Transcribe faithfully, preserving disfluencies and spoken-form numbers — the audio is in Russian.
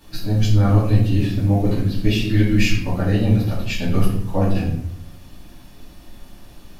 Местные международные действия могут обеспечить грядущим поколениям достаточный доступ к воде.